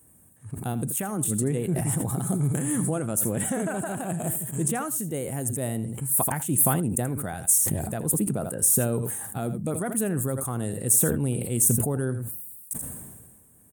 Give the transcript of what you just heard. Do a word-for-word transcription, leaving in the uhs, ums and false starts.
Um, but the challenge would to we? date, well, one of us would. The challenge to date has been f- actually finding Democrats yeah. that will speak about this. So, uh, but Representative Ro Khanna is certainly a supporter